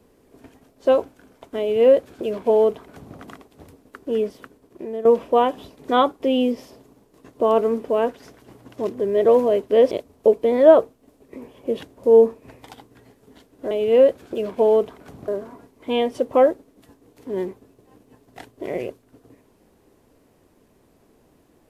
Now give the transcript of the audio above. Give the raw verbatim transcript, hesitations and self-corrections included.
So, how you do it, you hold these middle flaps, not these bottom flaps, hold the middle like this, open it up, just pull. How you do it, you hold your hands apart, and then there you go.